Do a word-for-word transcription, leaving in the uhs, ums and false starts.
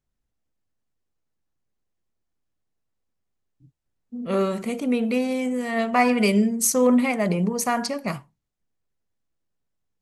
Ừ, thế thì mình đi ờ, bay đến Seoul hay là đến Busan trước nhỉ?